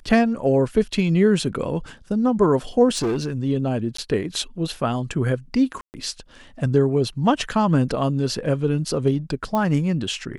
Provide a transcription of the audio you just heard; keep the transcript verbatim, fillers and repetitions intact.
Ten or fifteen years ago, the number of horses in the United States was found to have decreased, and there was much comment on this evidence of a declining industry.